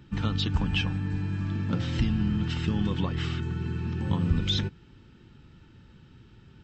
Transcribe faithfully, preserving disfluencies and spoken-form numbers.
Consequential. A thin film of life on an obscure